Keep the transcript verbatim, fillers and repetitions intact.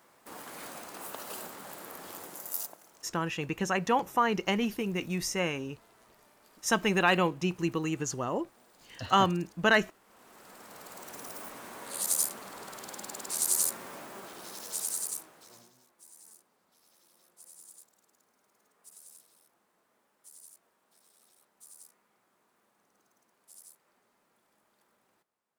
Astonishing, because I don't find anything that you say something that I don't deeply believe as well. Um, but I... Th-